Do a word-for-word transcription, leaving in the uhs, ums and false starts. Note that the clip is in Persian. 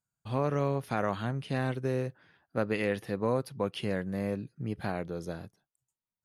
ها را فراهم کرده و به ارتباط با کرنل میپردازد.